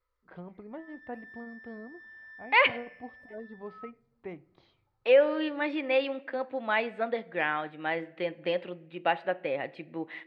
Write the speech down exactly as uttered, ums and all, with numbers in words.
campo. Imagina você tá ali plantando, aí chega por trás de você e tec. Eu imaginei um campo mais underground, mais dentro, debaixo da terra. Tipo,